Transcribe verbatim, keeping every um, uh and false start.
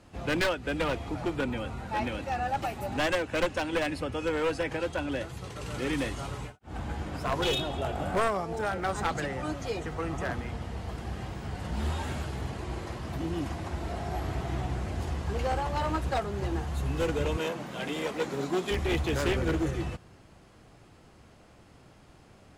धन्यवाद धन्यवाद खूप खूप धन्यवाद धन्यवाद नाही नाही खरंच चांगलं आहे आणि स्वतःचा व्यवसाय खरंच चांगला आहे व्हेरी नाईस. साबळे ना आपलं हो आमचं नाव साबळे चिपळूणचे आम्ही. गरम गरमच काढून देणार सुंदर गरम आहे आणि आपलं घरगुती टेस्ट आहे सेम घरगुती.